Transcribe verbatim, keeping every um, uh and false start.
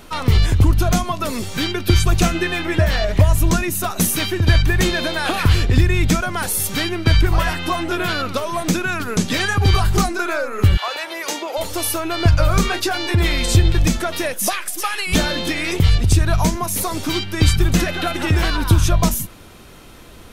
Kurtaramadın bin bir tuşla kendini bile. Bazılarıysa sefil rapleriyle dener. İleriyi göremez benim rapim, ayaklandırır, dallandırır, gene budaklandırır. Aleni ulu orta söyleme, övme kendini. Şimdi dikkat et, Bugs Bunny geldi. İçeri almazsam kılık değiştirip tekrar gelirim. Tuşa bas.